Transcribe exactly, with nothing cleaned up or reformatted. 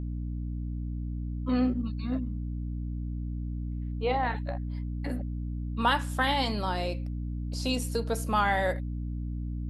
Mhm. Yeah. 'Cause my friend, like, she's super smart.